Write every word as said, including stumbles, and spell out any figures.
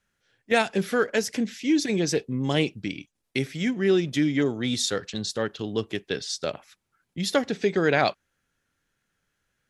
Yeah, and for as confusing as it might be, if you really do your research and start to look at this stuff, you start to figure it out.